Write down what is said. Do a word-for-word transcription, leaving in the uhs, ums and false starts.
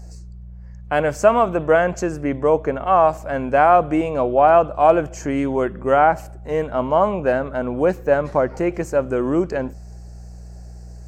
And if some of the branches be broken off, and thou being a wild olive tree wert grafted in among them, and with them partakest of the root and